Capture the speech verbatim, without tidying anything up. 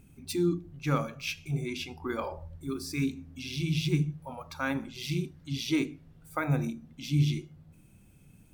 To judge in Haitian Creole, you'll say juger one more time. J J. Finally, juger.